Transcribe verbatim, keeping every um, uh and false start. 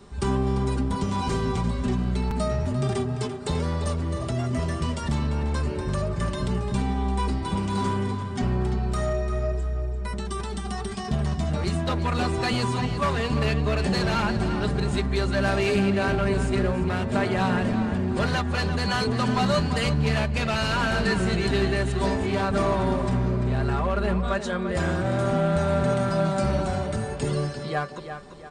Por las calles un joven de corta edad, los principios de la vida lo hicieron batallar, con la frente en alto pa' donde quiera que va, decidido y desconfiado, y a la orden pa' chambear.